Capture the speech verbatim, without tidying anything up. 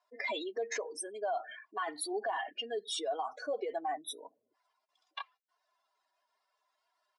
啃一个肘子，那个满足感真的绝了，特别的满足。